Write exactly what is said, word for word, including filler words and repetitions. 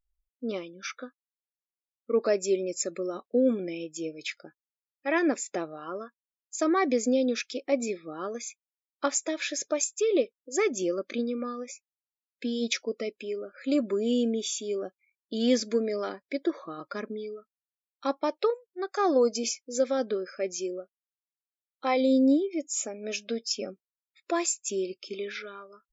Нянюшка. Рукодельница была умная девочка. Рано вставала, сама без нянюшки одевалась, а вставши с постели, за дело принималась. Печку топила, хлебы месила, избу мела, петуха кормила. А потом на колодезь за водой ходила. А ленивица, между тем, в постельке лежала.